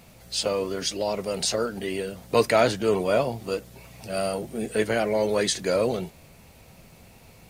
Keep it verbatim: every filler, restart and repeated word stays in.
So there's a lot of uncertainty. Uh, both guys are doing well, but uh, they've got a long ways to go. And